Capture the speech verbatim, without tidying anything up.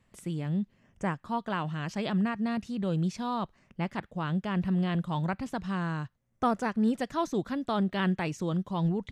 เสียงจากข้อกล่าวหาใช้อำนาจหน้าที่โดยมิชอบและขัดขวางการทำงานของรัฐสภาต่อจากนี้จะเข้าสู่ขั้นตอนการไต่สวนของวุ